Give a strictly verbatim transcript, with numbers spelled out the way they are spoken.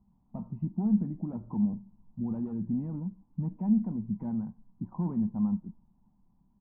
Participó en películas como Muralla de tinieblas, Mecánica mexicana y Jóvenes amantes.